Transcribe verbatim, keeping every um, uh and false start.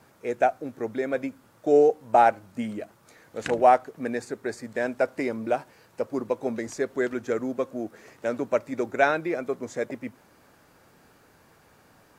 Eta um problema de cobardia. Nossa ministra-presidenta tembla, está por convencer o povo de Aruba que tanto um partido grande, tanto um sete